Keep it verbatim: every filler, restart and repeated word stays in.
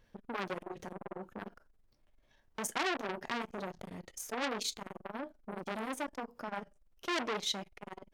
magyarult a maguknak. Az audiók átiratát szólistával, magyarázatokkal, kérdésekkel